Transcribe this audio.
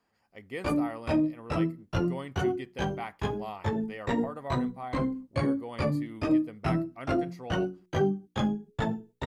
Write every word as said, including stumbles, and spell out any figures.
against Ireland, and we're like going to get them back in line. They are part of our empire. We're going to get them back under control.